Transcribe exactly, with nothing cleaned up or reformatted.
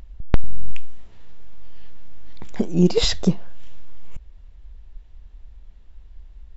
иришки